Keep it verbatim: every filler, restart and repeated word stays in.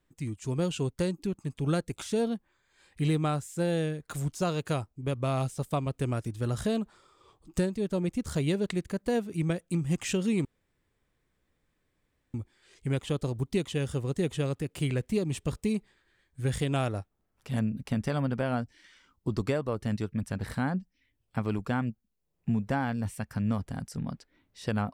שהוא אומר שאותנטיות נטולת הקשר היא למעשה קבוצה ריקה בשפה מתמטית, ולכן אותנטיות אמיתית חייבת להתכתב עם, עם הקשרים. עם הקשר תרבותי, הקשר חברתי, הקשר קהילתי, המשפחתי וכן הלאה. כן, כן, טלר מדבר על, הוא דוגל באותנטיות מצד אחד, אבל הוא גם מודע לסכנות העצומות של